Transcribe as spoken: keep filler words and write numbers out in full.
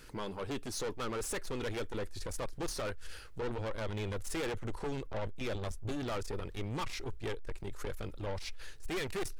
Man har hittills sålt närmare sexhundra helt elektriska stadsbussar. Volvo har även inlett serieproduktion av ellastbilar sedan i mars, uppger teknikchefen Lars Stenqvist.